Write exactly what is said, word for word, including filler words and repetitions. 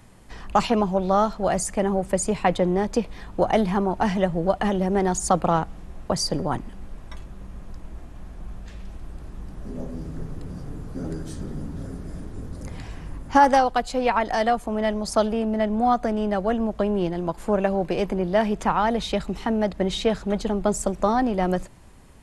رحمه الله وأسكنه فسيح جناته، وألهم أهله وألهمنا الصبر والسلوان. هذا وقد شيع الآلاف من المصلين من المواطنين والمقيمين المغفور له بإذن الله تعالى الشيخ محمد بن الشيخ مجرم بن سلطان إلى مثوى